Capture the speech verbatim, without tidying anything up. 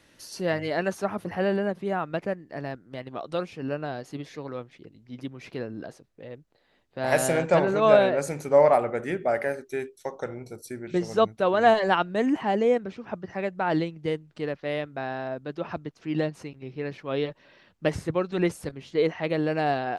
بس يعني انا الصراحه في الحاله اللي انا فيها عامه، انا يعني ما اقدرش ان انا اسيب الشغل وامشي، يعني دي دي مشكله للاسف، فاهم؟ ف... بحس ان انت فانا اللي المفروض يعني هو لازم تدور على بديل، بعد كده تبتدي تفكر ان انت تسيب الشغل اللي انت بالظبط. فيه. وانا اللي عمال حاليا بشوف حبه حاجات بقى على لينكدين كده، فاهم؟ ب- بدو حبه فريلانسنج كده شويه، بس برضو لسه مش لاقي الحاجه اللي انا